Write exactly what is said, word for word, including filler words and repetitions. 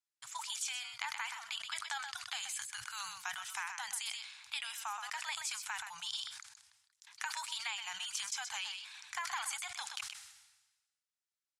Vũ khí trên đã tái khẳng định quyết tâm thúc đẩy sự tự cường và đột phá toàn diện để đối phó với các lệnh trừng phạt của Mỹ. Các vũ khí này là minh chứng cho thấy căng thẳng sẽ tiếp tục